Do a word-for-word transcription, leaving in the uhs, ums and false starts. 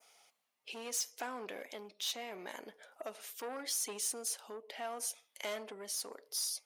He is founder and chairman of Four Seasons Hotels and Resorts.